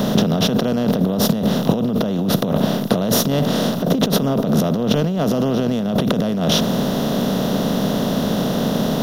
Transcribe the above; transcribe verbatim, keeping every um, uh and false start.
čo našetrené, tak vlastne hodnota ich úspor klesne. A tí, čo sú naopak zadlžení, a zadlžený je napríklad aj náš